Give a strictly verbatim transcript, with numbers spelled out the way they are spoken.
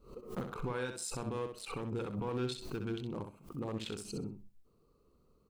acquired suburbs from the abolished division of Launceston.